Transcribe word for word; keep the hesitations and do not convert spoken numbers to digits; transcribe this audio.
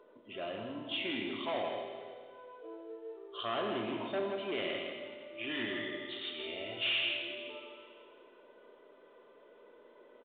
人去后，寒林空见日斜时。